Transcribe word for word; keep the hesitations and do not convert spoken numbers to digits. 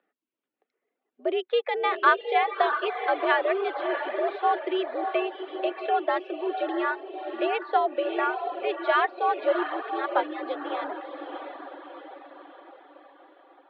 बरीकी कन्नै आखचै तां इस अभयारण्य च दो सौ त्रीह् बूह्टे, इक सौ दस बूचड़ियां, डेढ़ सौ बेलां ते चार सौ जड़ी बूटियां पाइयां जंदियां न।